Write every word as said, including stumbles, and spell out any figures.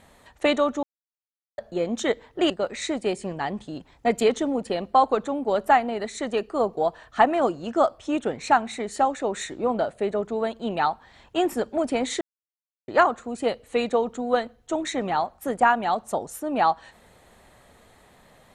非洲猪研制另一个世界性难题。那截至目前，包括中国在内的世界各国还没有一个批准上市销售使用的非洲猪瘟疫苗。因此，目前是只要出现非洲猪瘟中式苗、自家苗、走私苗。